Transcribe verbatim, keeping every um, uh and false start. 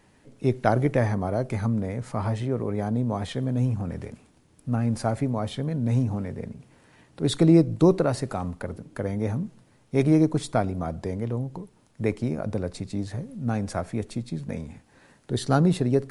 एक टारगेट है हमारा कि हमने फहाशी और उरियानी मुआशरे में नहीं होने देनी, नाइंसाफ़ी मुआशरे में नहीं होने देनी। तो इसके लिए दो तरह से काम कर, करेंगे हम। एक ये कि कुछ तालीमात देंगे लोगों को, देखिए अदल अच्छी चीज़ है, नाइंसाफ़ी अच्छी चीज़ नहीं है। तो इस्लामी शरीयत